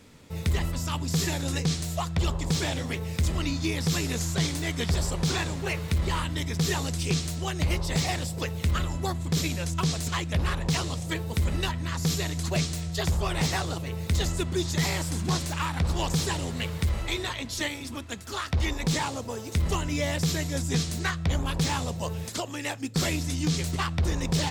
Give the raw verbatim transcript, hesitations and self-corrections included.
Death is how we settle it. Fuck your Confederate. Twenty years later, same nigga, just a better wit. Y'all niggas delicate. One hit, your head is split. I don't work for peanuts. I'm a tiger, not an elephant. But for nothing, I said it quick, just for the hell of it. Just to beat your ass was worth the out of court settlement. Ain't nothing changed but the Glock and the caliber. You funny ass niggas is not in my caliber. Coming at me crazy, you get popped in the cat